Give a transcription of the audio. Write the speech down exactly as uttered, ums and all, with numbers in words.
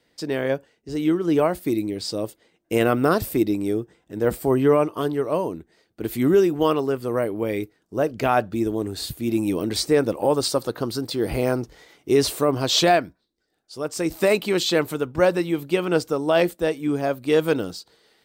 scenario is that you really are feeding yourself, and I'm not feeding you, and therefore you're on, on your own. But if you really want to live the right way, let God be the one who's feeding you. Understand that all the stuff that comes into your hand is from Hashem. So let's say thank you, Hashem, for the bread that you've given us, the life that you have given us.